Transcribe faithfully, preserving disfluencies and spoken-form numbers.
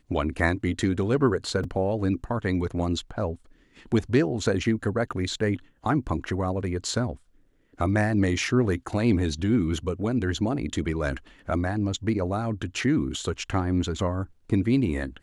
"One can't be too deliberate," said Paul, "in parting with one's pelf. With bills, as you correctly state, I'm punctuality itself. A man may surely claim his dues, but when there's money to be lent, a man must be allowed to choose such times as are convenient."